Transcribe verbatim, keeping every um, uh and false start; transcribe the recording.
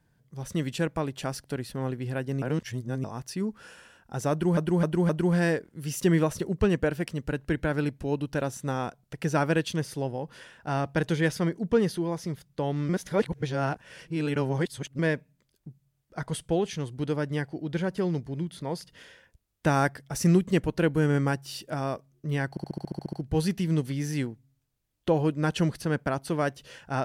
vlastne vyčerpali čas, ktorý sme mali vyhradený na reláciu. A za druhé, druhé, druhé, druhé, vy ste mi vlastne úplne perfektne predpripravili pôdu teraz na také záverečné slovo, a pretože ja s vami úplne súhlasím v tom, že sme ako spoločnosť budovať nejakú udržateľnú budúcnosť, tak asi nutne potrebujeme mať nejakú pozitívnu víziu toho, na čom chceme pracovať